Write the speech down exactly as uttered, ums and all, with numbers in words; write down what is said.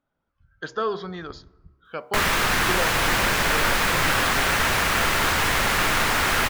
Estados Unidos, Japón, Chile.